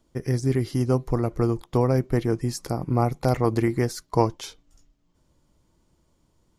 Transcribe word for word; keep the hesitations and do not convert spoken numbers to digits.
Es dirigido por la productora y periodista Marta Rodríguez Koch.